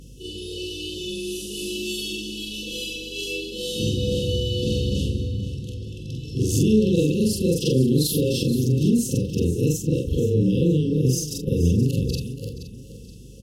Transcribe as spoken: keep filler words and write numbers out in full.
Siebende Newsletter und Newsflash an diesem Dienstag, der sechsten April. Mein Name ist Benjamin Kette.